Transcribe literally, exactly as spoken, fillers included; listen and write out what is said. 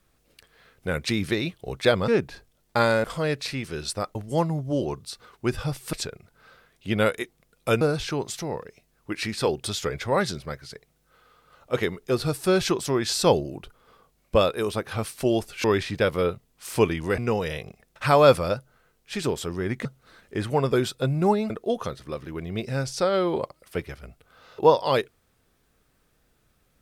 Now, G V, or Gemma, good. And high achievers that won awards with her foot. You know, it, a first short story, which she sold to Strange Horizons magazine. Okay, it was her first short story sold, but it was like her fourth story she'd ever fully written. Annoying. However, she's also really good. Is one of those annoying and all kinds of lovely when you meet her, so forgiven. Well, I...